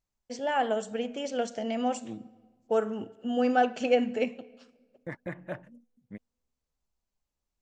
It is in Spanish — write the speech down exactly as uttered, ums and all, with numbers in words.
Tesla, a los British los tenemos por muy mal cliente.